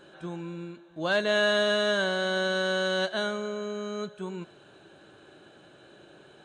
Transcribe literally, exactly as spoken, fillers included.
ولا أنتم